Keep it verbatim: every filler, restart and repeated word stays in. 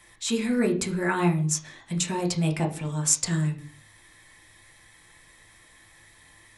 She hurried to her irons and tried to make up for lost time.